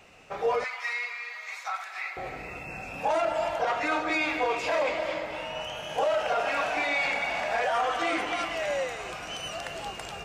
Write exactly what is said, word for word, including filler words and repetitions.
Polling day is Saturday. What W P will change? What W P and our team?